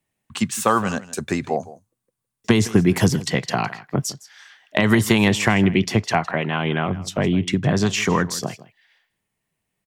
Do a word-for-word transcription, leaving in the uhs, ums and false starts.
keep serving it to people. Basically because of TikTok. That's, everything is trying to be TikTok right now, you know. That's why YouTube has its shorts. Like